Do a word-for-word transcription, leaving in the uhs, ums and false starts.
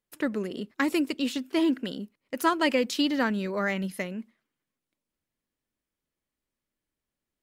comfortably. I think that you should thank me. It's not like I cheated on you or anything.